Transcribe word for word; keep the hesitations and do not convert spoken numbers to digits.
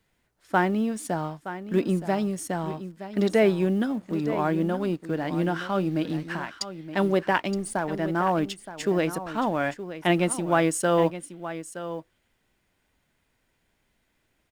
Finding yourself, Finding reinvent yourself, reinvent and today you know who you are, you know what you're good at, you know how you may impact. And with that insight, with that knowledge, truly is a power. And I can see why you're so